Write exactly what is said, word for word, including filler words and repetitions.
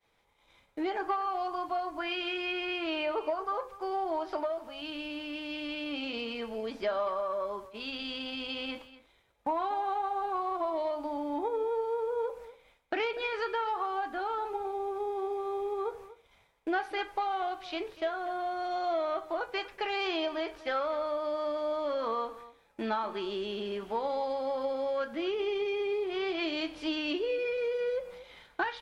Він голубовив, голубку зловив, узяв під полу, приніс додому, насипав пшінця попід крилиця, налив водиці.